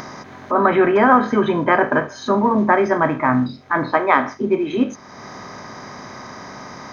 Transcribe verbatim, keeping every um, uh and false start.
La majoria dels seus intèrprets són voluntaris americans, ensenyats i dirigits